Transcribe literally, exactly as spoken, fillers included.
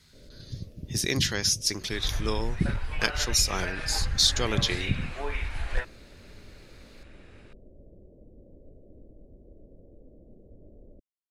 His interests included law, natural science, astrology,